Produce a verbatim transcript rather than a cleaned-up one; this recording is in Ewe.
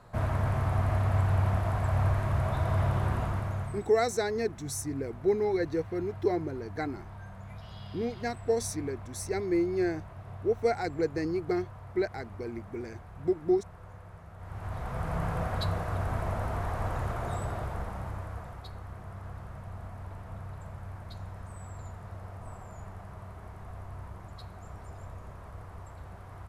Nkurɔziɔ nye du si le Bono ʋedzeƒe nutoa me le Ghana. Nu nyakpɔ si le du sia mee nye woƒe agbledenyigba kple agbeligble gbogbo.